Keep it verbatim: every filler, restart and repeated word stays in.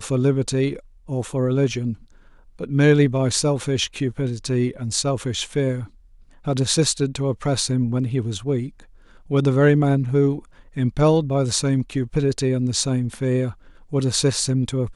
for liberty or for religion, but merely by selfish cupidity and selfish fear, had assisted to oppress him when he was weak, were the very men who, impelled by the same cupidity and the same fear, would assist him to